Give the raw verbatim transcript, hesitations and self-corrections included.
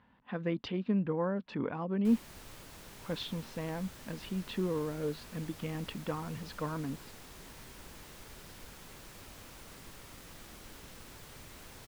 "Have they taken Dora to Albany?" questioned Sam, as he too arose and began to don his garments.